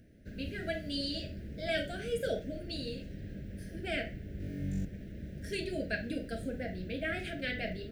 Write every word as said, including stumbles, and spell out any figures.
บิ๊กทำวันนี้แล้วก็ให้ส่งพรุ่งนี้คือแบบคืออยู่แบบอยู่กับคนแบบนี้ไม่ได้ทำงานแบบนี้